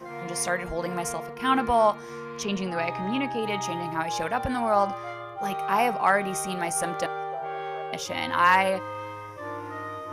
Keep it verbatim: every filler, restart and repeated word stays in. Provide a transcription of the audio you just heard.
and just started holding myself accountable, changing the way I communicated, changing how I showed up in the world, like I have already seen my symptoms. I